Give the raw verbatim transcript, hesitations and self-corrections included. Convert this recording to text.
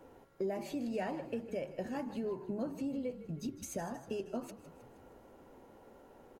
La filiale était Radio Móvil d'Ipsa et Of.